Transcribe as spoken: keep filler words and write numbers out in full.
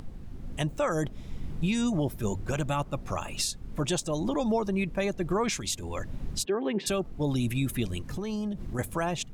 And third, you will feel good about the price. For just a little more than you'd pay at the grocery store, Sterling Soap will leave you feeling clean, refreshed,